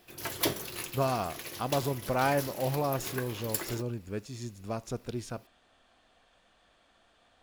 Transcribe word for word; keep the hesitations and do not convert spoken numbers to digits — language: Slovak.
No a Amazon Prime ohlásil, že od sezóny dvetisíctridsaťtri sa